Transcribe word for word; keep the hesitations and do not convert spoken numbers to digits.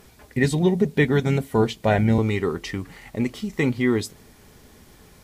It is a little bit bigger than the first by a millimeter or two, and the key thing here is